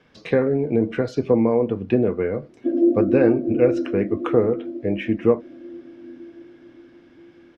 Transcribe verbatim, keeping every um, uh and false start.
carrying an impressive amount of dinnerware, but then an earthquake occurred and she dropped.